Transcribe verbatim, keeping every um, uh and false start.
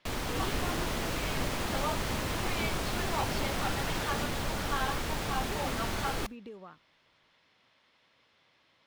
ช่วยบอกเชฟก่อนได้ไหมคะตอนนี้ลูกค้าลูกค้าโผล่แล้วค่ะวิดีโอ